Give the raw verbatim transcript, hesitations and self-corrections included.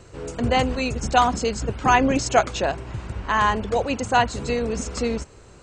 And then we started the primary structure, and what we decided to do was to